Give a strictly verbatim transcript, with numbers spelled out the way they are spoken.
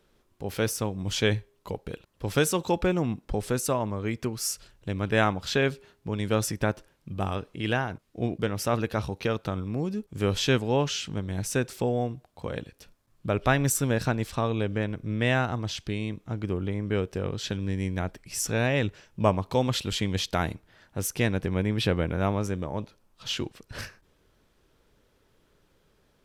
פרופסור משה קופל. פרופסור קופל הוא פרופסור אמריטוס למדעי המחשב באוניברסיטת בר אילן. הוא בנוסף לכך חוקר תלמוד ויושב ראש ומייסד פורום קהלת. ב-אלפיים עשרים ואחת נבחר לבין מאה המשפיעים הגדולים ביותר של מדינת ישראל במקום ה-שלושים ושתיים. אז כן, אתם יודעים שהבן אדם הזה מאוד חשוב.